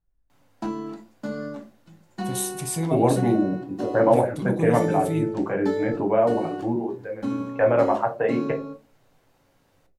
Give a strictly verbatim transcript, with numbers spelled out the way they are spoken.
في الس- في السينما وبرضه المصرية. انت فاهم اول د- دور حته كريم كلهم عبد العزيز جامدين. وكاريزمته بقى وحضوره قدام الكاميرا، مع حتى ايه